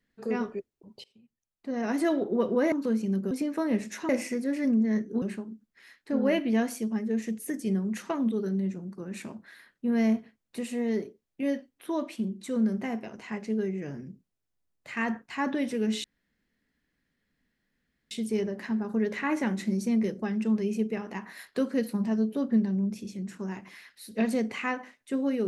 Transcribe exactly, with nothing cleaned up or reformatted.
各个别的问题。对，而且我我我也创作型的歌，吴青峰也是创，也是就是你的歌手，对、嗯、我也比较喜欢就是自己能创作的那种歌手，因为就是因为作品就能代表他这个人，他他对这个世世界的看法，或者他想呈现给观众的一些表达，都可以从他的作品当中体现出来，而且他就会有。